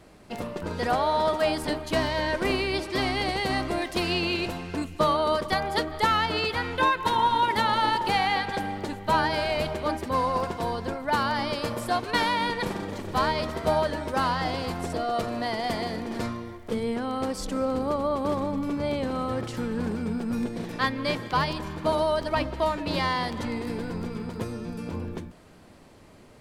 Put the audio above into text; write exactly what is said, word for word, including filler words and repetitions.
That always have cherished liberty, who fought and have died and are born again, to fight once more for the rights of men, to fight for the rights of men. They are strong, they are true, and they fight for the right for me and you.